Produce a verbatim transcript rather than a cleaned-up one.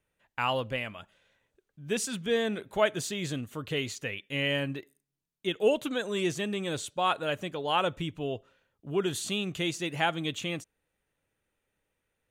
Alabama. This has been quite the season for K-State, and it ultimately is ending in a spot that I think a lot of people would have seen K-State having a chance